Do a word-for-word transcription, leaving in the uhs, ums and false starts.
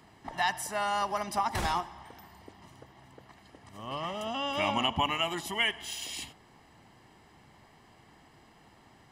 That's uh, what I'm talking about. Uh... Coming up on another switch.